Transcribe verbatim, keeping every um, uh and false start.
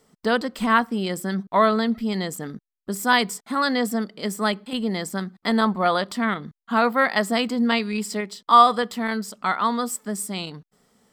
Dodecatheism or Olympianism. Besides, Hellenism is like paganism, an umbrella term. However, as I did my research, all the terms are almost the same.